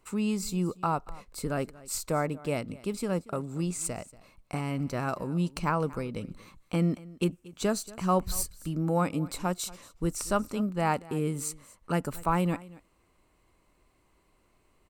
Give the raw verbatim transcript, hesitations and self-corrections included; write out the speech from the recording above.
frees you up to like start again. It gives you like a reset and uh, recalibrating. And it just helps be more in touch with something that is like a finer